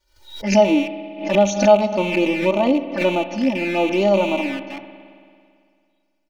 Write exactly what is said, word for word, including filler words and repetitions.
És a dir, que no es trobi com Bill Murray cada matí en un nou dia de la marmota.